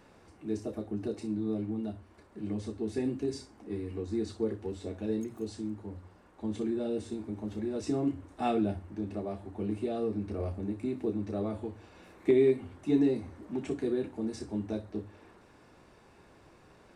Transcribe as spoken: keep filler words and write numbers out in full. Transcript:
de esta facultad, sin duda alguna, los docentes, eh, los diez cuerpos académicos, cinco consolidados, cinco en consolidación, habla de un trabajo colegiado, de un trabajo en equipo, de un trabajo que tiene mucho que ver con ese contacto